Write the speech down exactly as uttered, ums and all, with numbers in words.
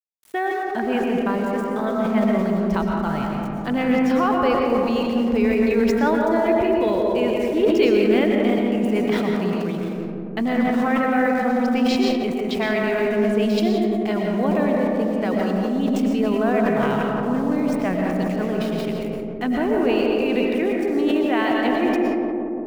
Some of his advice on handling tough clients. Another topic will be comparing yourself to other people. Is he doing it, and is it helping you? Another part of our conversation is charity organization and what are the things that we need to be alert about when we're starting such relationships. And by the way, it occurred to me that every time